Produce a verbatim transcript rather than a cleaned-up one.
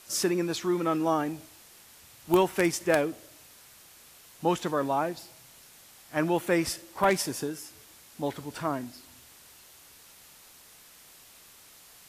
sitting in this room and online will face doubt most of our lives, and will face crises multiple times.